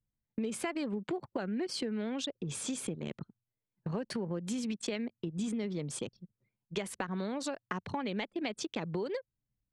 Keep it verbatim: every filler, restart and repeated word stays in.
Mais savez-vous pourquoi Monsieur Monge est si célèbre? Retour au dix-huitième et dix-neuvième siècle. Gaspard Monge apprend les mathématiques à Beaune.